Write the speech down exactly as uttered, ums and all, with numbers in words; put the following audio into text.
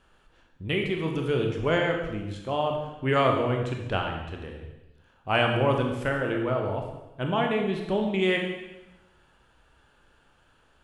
Native of the village where, please God, we are going to dine today. I am more than fairly well off, and my name is Don Diego.